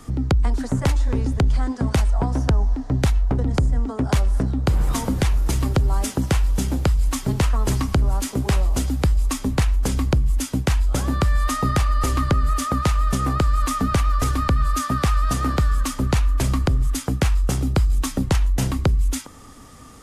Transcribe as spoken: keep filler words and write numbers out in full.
And for centuries, the candle has also been a symbol of hope and light and promise throughout the world.